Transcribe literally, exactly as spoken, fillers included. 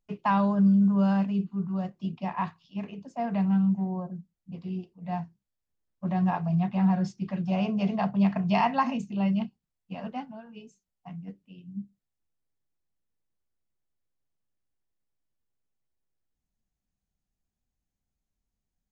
tahun dua ribu dua puluh tiga akhir itu saya udah nganggur. Jadi udah udah nggak banyak yang harus dikerjain, jadi nggak punya kerjaan lah istilahnya. Ya udah nulis, lanjutin.